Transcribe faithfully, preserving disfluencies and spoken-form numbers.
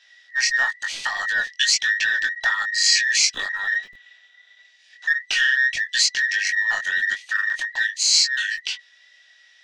is not the father of Mister Durden Sir Slenoi, who came to Mister Durden's mother in the form of a great snake.